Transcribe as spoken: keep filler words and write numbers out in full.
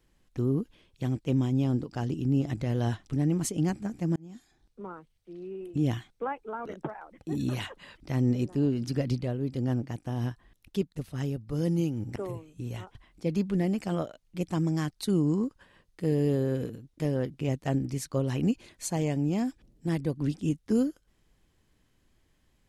Itu yang temanya untuk kali ini adalah, Bu Nani masih ingat tak temanya? Masih. Iya. Black, loud and proud. Iya. Dan itu juga didahului dengan kata keep the fire burning. Iya. Jadi Bu Nani, kalau kita mengacu ke kegiatan di sekolah ini, sayangnya Nadok Week itu